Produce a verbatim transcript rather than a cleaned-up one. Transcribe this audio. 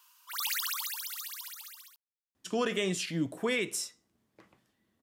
Scored against you. Quit.